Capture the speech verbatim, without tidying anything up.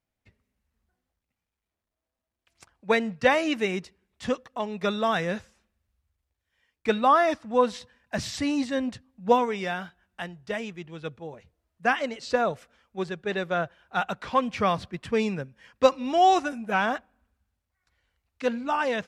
When David took on Goliath, Goliath was a seasoned warrior and David was a boy. That in itself was a bit of a, a, a contrast between them. But more than that, Goliath